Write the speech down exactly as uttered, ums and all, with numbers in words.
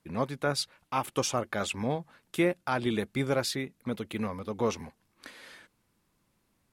κοινότητας, αυτοσαρκασμό και αλληλεπίδραση με το κοινό, με τον κόσμο.